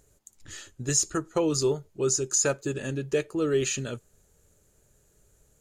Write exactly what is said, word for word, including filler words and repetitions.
This proposal was accepted and a declaration of